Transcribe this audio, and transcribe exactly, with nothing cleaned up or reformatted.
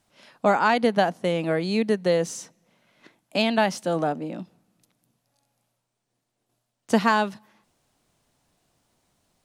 Or I did that thing, or you did this, and I still love you. To have